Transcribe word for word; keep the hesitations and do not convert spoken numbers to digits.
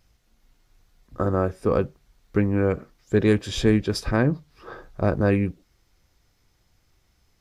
and I thought I'd bring you a video to show you just how. Uh, now you